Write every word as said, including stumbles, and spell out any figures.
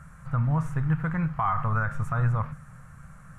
The most significant part of the exercise of